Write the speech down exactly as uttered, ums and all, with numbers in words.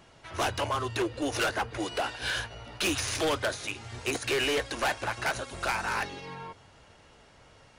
Vai tomar no teu cu, filha da puta. Que foda-se. Esqueleto vai pra casa do caralho.